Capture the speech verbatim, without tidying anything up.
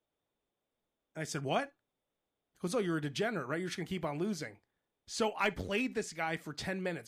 And I said, what? He goes, oh, you're a degenerate, right? You're just going to keep on losing. So I played this guy for ten minutes,